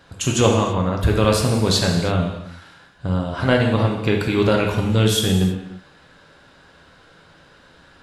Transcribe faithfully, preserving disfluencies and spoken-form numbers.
주저하거나 되돌아서는 것이 아니라 하나님과 함께 그 요단을 건널 수 있는